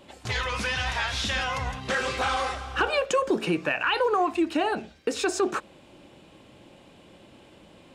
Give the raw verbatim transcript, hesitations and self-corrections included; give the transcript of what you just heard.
Heroes in a half shell. Turtle power. How do you duplicate that? I don't know if you can. It's just so